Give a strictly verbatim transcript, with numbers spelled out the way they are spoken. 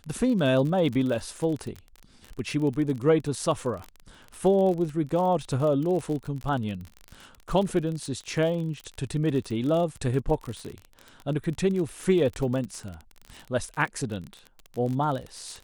The female may be less faulty, but she will be the greater sufferer, for, with regard to her lawful companion, confidence is changed to timidity, love to hypocrisy, and a continual fear torments her, lest accident or malice